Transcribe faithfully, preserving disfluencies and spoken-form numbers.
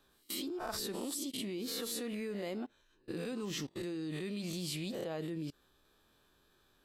finit par se constituer sur ce lieu même de nos jours, de deux mille dix-huit à deux mille